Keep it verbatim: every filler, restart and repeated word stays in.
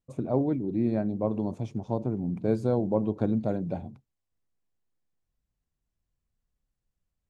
في الاول، ودي يعني برضو ما فيهاش مخاطر، ممتازه. وبرضو اتكلمت عن الذهب.